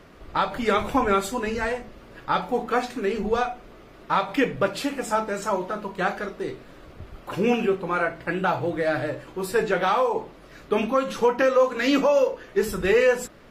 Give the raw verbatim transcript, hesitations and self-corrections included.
आपकी आंखों में आंसू नहीं आए, आपको कष्ट नहीं हुआ, आपके बच्चे के साथ ऐसा होता तो क्या करते? खून जो तुम्हारा ठंडा हो गया है उसे जगाओ। तुम कोई छोटे लोग नहीं हो। इस देश